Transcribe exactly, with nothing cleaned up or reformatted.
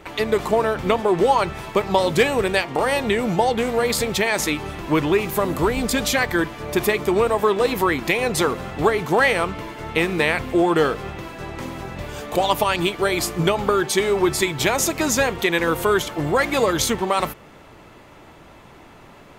into corner number one, but Muldoon in that brand new Muldoon Racing chassis would lead from green to checkered to take the win over Lavery, Danzer, Ray Graham in that order. Qualifying heat race number two would see Jessica Zemkin in her first regular Supermodified